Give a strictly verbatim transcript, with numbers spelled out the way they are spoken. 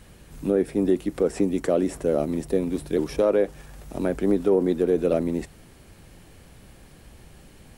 Noi, fiind de echipă sindicalistă a Ministerului Industriei Ușoare, am mai primit două mii de lei de la Minister.